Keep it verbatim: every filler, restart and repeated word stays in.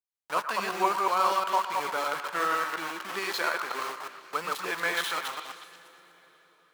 Nothing is worthwhile talking about occurred two days afterward, Wednesday, May seventh.